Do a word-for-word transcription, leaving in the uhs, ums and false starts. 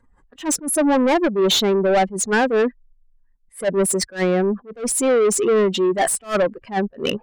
Trespassing will never be ashamed to love his mother," said Missus Graham, with a serious energy that startled the company.